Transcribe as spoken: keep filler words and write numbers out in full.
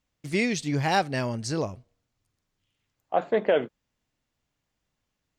Views do you have now on Zillow? I think I've